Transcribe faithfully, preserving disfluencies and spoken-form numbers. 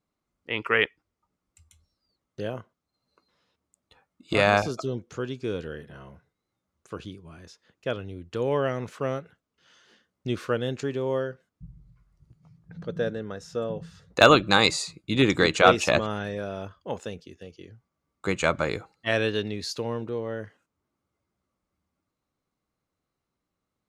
ain't great. Yeah. Yeah. This is doing pretty good right now for heat wise. Got a new door on front, new front entry door. Put that in myself. That looked nice. You did a great job, Chad. My, uh, oh, thank you. Thank you. Great job by you. Added a new storm door.